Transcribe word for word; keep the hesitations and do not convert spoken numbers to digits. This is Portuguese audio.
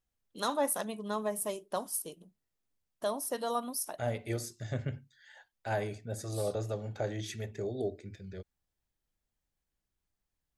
Não vai, sa- amigo, não vai sair tão cedo. Tão cedo ela não sai. Ai, eu. Ai, nessas horas dá vontade de te meter o louco, entendeu?